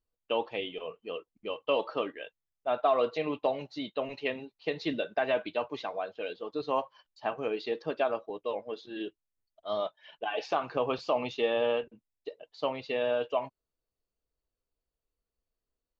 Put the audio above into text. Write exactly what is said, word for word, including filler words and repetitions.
都可以有有有都有客人。那到了进入冬季，冬天天气冷，大家比较不想玩水的时候，这时候才会有一些特价的活动，或是呃来上课会送一些送一些装